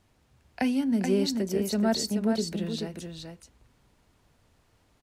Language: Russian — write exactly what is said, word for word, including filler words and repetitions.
А я надеюсь, а что тетя Марш не будет брюзжать.